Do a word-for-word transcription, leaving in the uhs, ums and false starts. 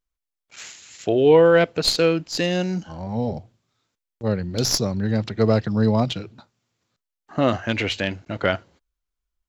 four episodes in. Oh, we already missed some. You're going to have to go back and rewatch it. Huh, interesting. Okay.